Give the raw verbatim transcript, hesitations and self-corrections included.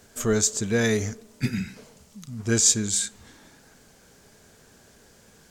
For us today, this is